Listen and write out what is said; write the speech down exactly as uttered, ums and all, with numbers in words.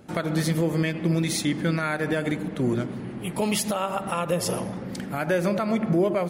para o desenvolvimento do município na área de agricultura. E como está a adesão? A adesão está muito boa. Para